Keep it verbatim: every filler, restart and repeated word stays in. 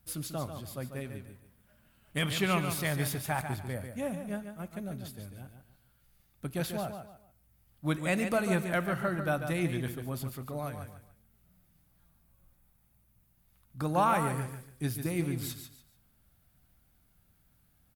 some stones, just like David did. Yeah, but you don't understand, this attack is bad. Yeah, yeah, I can understand that. But guess what? Would anybody have ever heard about David if it wasn't for Goliath? Goliath is David's